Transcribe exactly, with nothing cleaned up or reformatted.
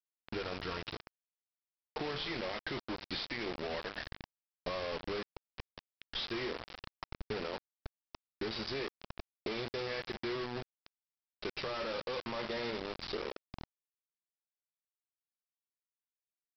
that I'm drinking. Of course, you know, I cook with distilled water, uh, but still, you know, this is it. Anything I could do to try to up my game, so